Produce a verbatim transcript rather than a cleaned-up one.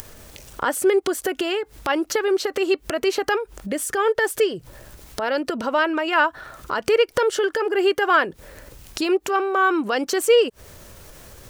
अस्मिन् पुस्तके पञ्चविंशतिः प्रतिशतं डिस्कौण्ट् अस्ति, परन्तु भवान् मया अतिरिक्तं शुल्कं गृहीतवान्। किं त्वं मां वञ्चसि?